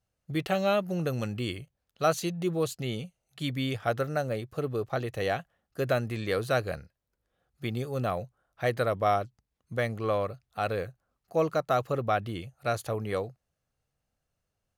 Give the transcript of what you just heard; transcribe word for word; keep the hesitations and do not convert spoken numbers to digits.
बिथाङा बुंदोंमोन दि लाचित दिवसनि गिबि हादोरनाङै फोरबो फालिथाया गोदान दिल्लीआव जागोन, बिनि उनाव हायद्राबाद, बेंगलर आरो कलकाताफोरबादि राजधानियाव।